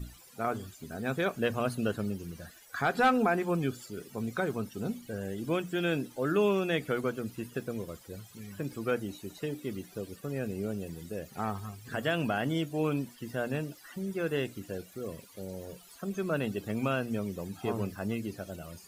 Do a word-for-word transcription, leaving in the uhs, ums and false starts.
나와주셨습니다. 안녕하세요. 네, 반갑습니다. 전민기입니다. 가장 많이 본 뉴스 뭡니까, 이번 주는? 네, 이번 주는 언론의 결과 좀 비슷했던 것 같아요. 음. 큰 두 가지 이슈, 체육계 미투하고 손혜원 의원이었는데, 아하. 가장 많이 본 기사는 한겨레 기사였고요. 어, 삼 주 만에 이제 백만 명이 넘게 아. 본 단일 기사가 나왔어요.